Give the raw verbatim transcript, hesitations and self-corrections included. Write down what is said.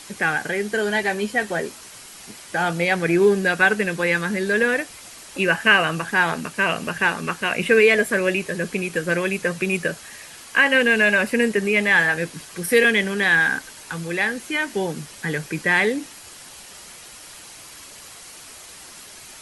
estaba dentro de una camilla, cual estaba media moribunda aparte, no podía más del dolor, y bajaban, bajaban, bajaban, bajaban, bajaban, y yo veía los arbolitos, los pinitos, arbolitos, pinitos. Ah, no, no, no, no, yo no entendía nada, me pusieron en una ambulancia, pum, al hospital.